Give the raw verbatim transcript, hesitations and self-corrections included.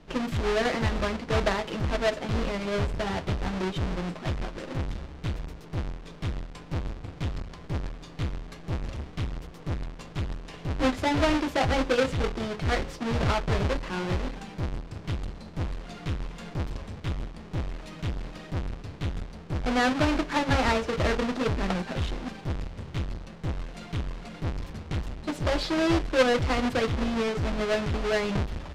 concealer, and I'm going to go back and cover up any areas that the foundation didn't quite cover. Next I'm going to set my face with the Tarte Smooth Operator Powder. And now I'm going to prime my eyes with Urban Decay Primer Potion. Especially for times like New Year's when you're going to be wearing